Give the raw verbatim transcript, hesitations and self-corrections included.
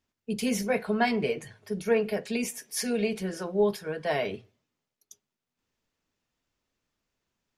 It is recommended to drink at least two liters of water a day.